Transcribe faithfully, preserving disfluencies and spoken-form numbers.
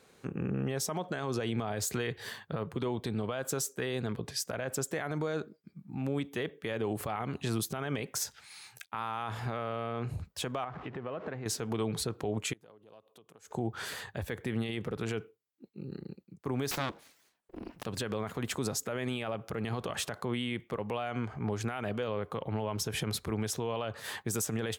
Mě samotného zajímá, jestli budou ty nové cesty nebo ty staré cesty, anebo je můj tip, je doufám, že zůstane mix a třeba i ty veletrhy se budou muset poučit a udělat to trošku efektivněji, protože průmysl dobře byl na chviličku zastavený, ale pro něho to až takový problém možná nebyl. Jako omlouvám se všem z průmyslu, ale vy jste se měli